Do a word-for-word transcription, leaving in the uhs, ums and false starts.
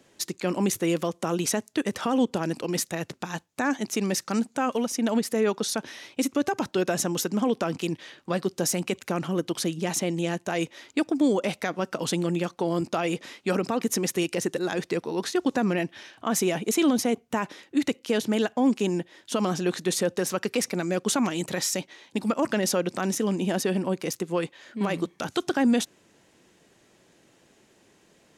on omistajien valtaa lisätty, että halutaan, että omistajat päättää, että siinä mielessä kannattaa olla siinä omistajajoukossa. Ja sitten voi tapahtua jotain semmoista, että me halutaankin vaikuttaa siihen, ketkä on hallituksen jäseniä tai joku muu ehkä vaikka osingonjakoon tai johdon palkitsemistakin käsitellään yhtiökokouksessa, joku tämmöinen asia. Ja silloin se, että yhtäkkiä jos meillä onkin suomalaisella yksityissijoittajalla vaikka keskenämme joku sama intressi, niin kun me organisoidutaan, niin silloin niihin asioihin oikeasti voi mm. vaikuttaa. Totta kai myös